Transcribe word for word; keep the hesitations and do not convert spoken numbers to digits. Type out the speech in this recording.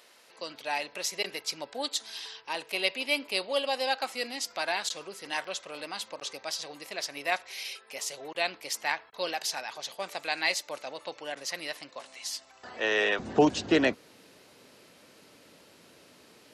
contra el presidente Ximo Puig, al que le piden que vuelva de vacaciones para solucionar los problemas por los que pasa, según dice la Sanidad, que aseguran que está colapsada. José Juan Zaplana es portavoz popular de Sanidad en Cortes. Eh, Puig tiene